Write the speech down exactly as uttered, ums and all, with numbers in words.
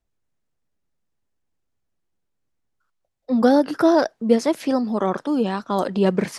Enggak lagi Kak, biasanya film horor tuh ya kalau dia